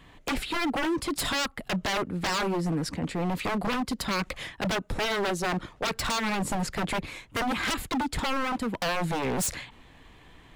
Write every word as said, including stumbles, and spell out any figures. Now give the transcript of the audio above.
if you're going to talk about values in this country, and if you're going to talk about pluralism or tolerance in this country, then you have to be tolerant of all views.